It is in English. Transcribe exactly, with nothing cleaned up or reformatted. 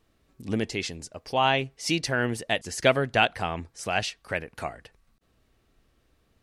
Limitations apply. See terms at discover.com slash credit card.